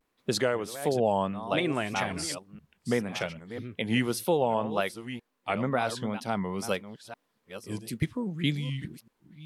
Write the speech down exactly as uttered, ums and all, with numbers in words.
This guy was full on like mainland China, mainland China, and he was full on like. I remember asking one time, it was like, do people really